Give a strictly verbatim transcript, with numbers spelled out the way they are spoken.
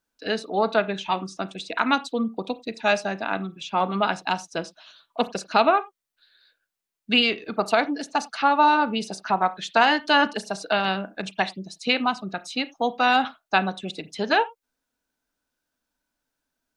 ist, oder wir schauen uns natürlich die Amazon-Produktdetailseite an und wir schauen immer als erstes auf das Cover. Wie überzeugend ist das Cover? Wie ist das Cover gestaltet? Ist das äh, entsprechend des Themas und der Zielgruppe? Dann natürlich den Titel.